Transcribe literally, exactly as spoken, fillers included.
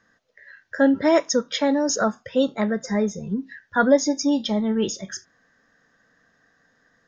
Compared to channels of paid advertising, publicity generates exposure